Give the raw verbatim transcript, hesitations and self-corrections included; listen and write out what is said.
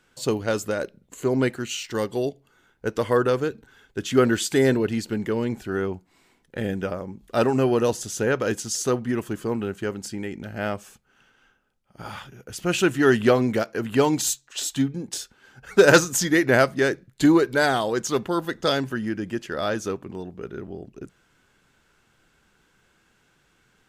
So has that filmmaker's struggle at the heart of it, that you understand what he's been going through. And um, I don't know what else to say about it. It's just so beautifully filmed. And if you haven't seen Eight and a Half, uh, especially if you're a young guy, a young student that hasn't seen Eight and a Half yet, do it now. It's a perfect time for you to get your eyes open a little bit. It will. It...